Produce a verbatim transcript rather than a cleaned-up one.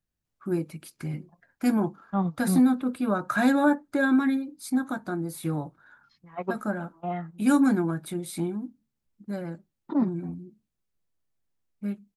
増えてきて。でも、うん、私の時は会話ってあまりしなかったんですよ。しないですね。だから、読むのが中心で、うん、うん、で、